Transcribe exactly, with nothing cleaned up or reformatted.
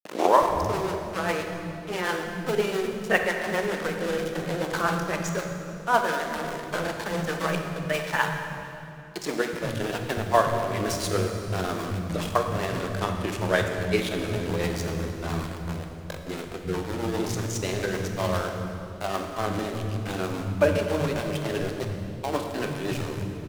right and putting Second Amendment regulation in the context of other, other kinds of rights that they have? It's a great question, and the heart, I mean, this is sort of um, the heartland of constitutional rights litigation in many ways, and um, you know, the rules and standards are, um, are many. Um, but I think one way to understand it is almost kind of visually.